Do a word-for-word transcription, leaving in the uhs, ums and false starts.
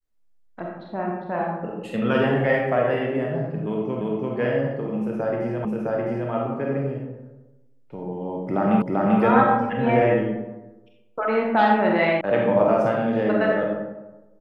अच्छा अच्छा। तो शिमला जाने का एक फायदा ये भी है ना कि दोस्त लोग दोस्त लोग गए हैं तो उनसे सारी चीजें मालूम कर लेंगे। तो प्लानिंग प्लानिंग करने हाँ, में आसानी हो इसमें जाएगी। थोड़ी आसानी हो अरे जाएगी। बहुत आसानी हो जाएगी पता। अब।